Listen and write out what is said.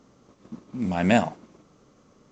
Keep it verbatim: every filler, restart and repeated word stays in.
my mail.